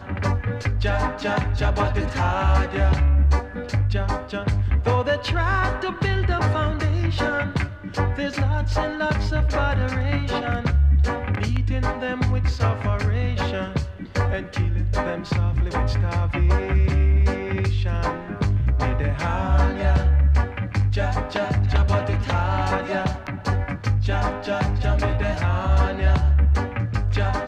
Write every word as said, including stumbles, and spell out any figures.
Ja, ja, ja, but it's hard, yeah. Ja, ja. Though they try to build a foundation, there's lots and lots of botheration, beating them with sufferation and killing them softly with starvation. May they hard, yeah. Ja, ja, ja, but it's hard, yeah. Ja, ja, ja, may they hard, yeah. Ja,